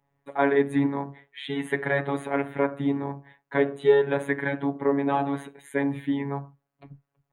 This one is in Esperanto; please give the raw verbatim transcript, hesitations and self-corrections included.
Al edzino, ŝi sekretos al fratino, kaj tiel la sekreto promenadus sen fino.